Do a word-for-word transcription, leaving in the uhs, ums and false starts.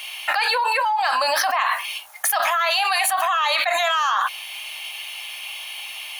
ก็ยุ่งยุ่งอ่ะมึงคือแบบเซอร์ไพรส์มึงเซอร์ไพรส์เป็นไงล่ะ